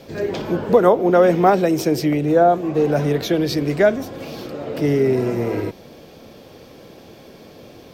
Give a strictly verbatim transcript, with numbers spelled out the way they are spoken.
Bueno, una vez más la insensibilidad de las direcciones sindicales que